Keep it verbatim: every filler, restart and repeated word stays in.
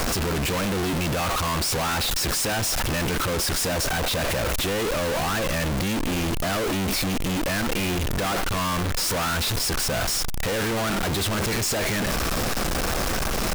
So go to join delete me dot com slash success and enter code success at checkout. J O I N D E L E T E M E dot com slash success. Hey everyone, I just want to take a second